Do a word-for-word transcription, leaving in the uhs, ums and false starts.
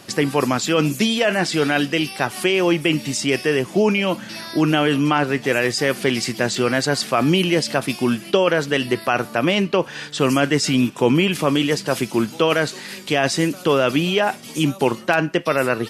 Esta información, Día Nacional del Café, hoy veintisiete de junio. Una vez más reiterar esa felicitación a esas familias caficultoras del departamento. Son más de cinco mil familias caficultoras que hacen todavía importante para la región